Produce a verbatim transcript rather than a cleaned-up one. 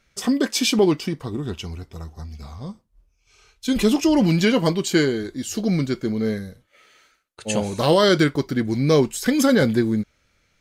삼백칠십억을 투입하기로 결정을 했다라고 합니다. 지금 계속적으로 문제죠. 반도체 수급 문제 때문에. 그쵸. 어, 나와야 될 것들이 못 나오고 생산이 안 되고 있는.